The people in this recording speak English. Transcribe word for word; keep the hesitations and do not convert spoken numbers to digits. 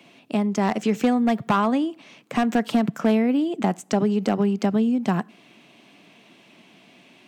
And uh, if you're feeling like Bali, come for Camp Clarity. That's w w w dot